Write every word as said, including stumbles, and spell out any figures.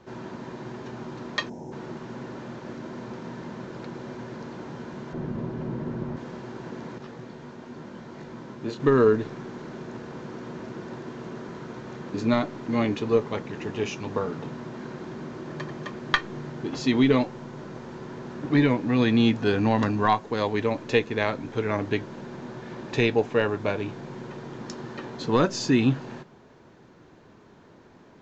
This bird is not going to look like your traditional bird. But you see, we don't we don't really need the Norman Rockwell. We don't take it out and put it on a big table for everybody. So let's see